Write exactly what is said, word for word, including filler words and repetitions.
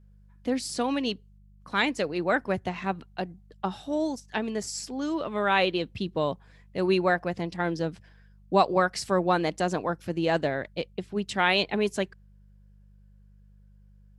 there's so many clients that we work with that have a, a whole, I mean, the slew of variety of people that we work with in terms of what works for one that doesn't work for the other. If we try it, I mean, it's like